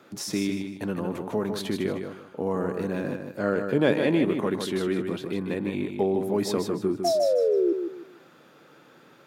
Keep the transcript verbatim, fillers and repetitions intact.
see in an old recording studio or in a or in a, any recording studio really, but in any old voiceover booths.